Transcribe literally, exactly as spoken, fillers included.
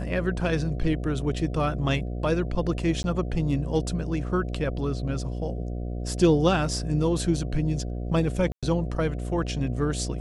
advertising papers which he thought might, by their publication of opinion, ultimately hurt capitalism as a whole. Still less in those whose opinions might affect his own private fortune adversely.